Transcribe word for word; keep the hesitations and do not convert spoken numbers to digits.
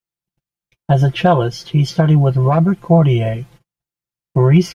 As a cellist he studied with Robert Cordier, Maurice